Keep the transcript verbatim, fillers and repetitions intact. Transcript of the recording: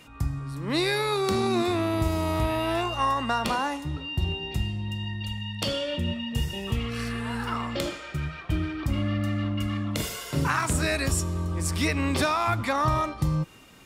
There's you on my mind. I said it's, it's getting doggone